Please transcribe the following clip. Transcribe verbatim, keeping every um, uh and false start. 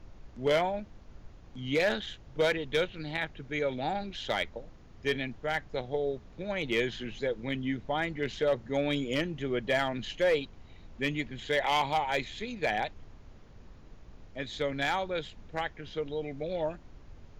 Well, yes, but it doesn't have to be a long cycle. That in fact the whole point is is that when you find yourself going into a down state, then you can say, aha, I see that, and so now let's practice a little more